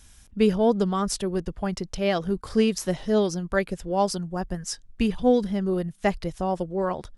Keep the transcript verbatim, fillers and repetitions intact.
Behold the monster with the pointed tail, who cleaves the hills and breaketh walls and weapons. Behold him who infecteth all the world.